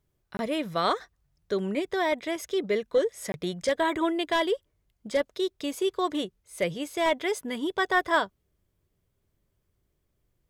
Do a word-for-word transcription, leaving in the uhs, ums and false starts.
अरे वाह, तुमने तो एड्रेस की बिलकुल सटीक जगह ढूँढ निकाली, जबकि किसी को भी सही से एड्रेस नहीं पता था।